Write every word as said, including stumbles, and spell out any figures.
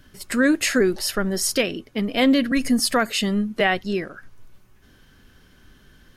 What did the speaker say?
withdrew troops from the state and ended Reconstruction that year.